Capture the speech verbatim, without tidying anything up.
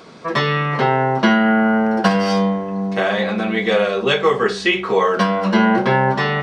Okay, and then we get a lick over C chord.